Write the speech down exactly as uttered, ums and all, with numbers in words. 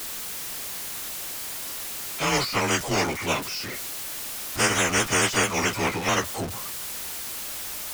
Talossa oli kuollut lapsi. Perheen eteiseen oli tuotu arkku.